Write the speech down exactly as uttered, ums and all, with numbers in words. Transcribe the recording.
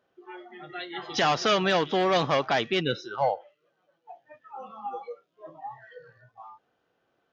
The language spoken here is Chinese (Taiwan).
假设没有做任何改变的时候。